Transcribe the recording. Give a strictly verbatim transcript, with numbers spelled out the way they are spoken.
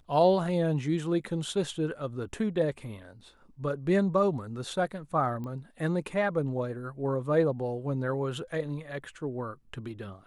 All hands usually consisted of the two deckhands, but Ben Bowman, the second fireman, and the cabin waiter were available when there was any extra work to be done.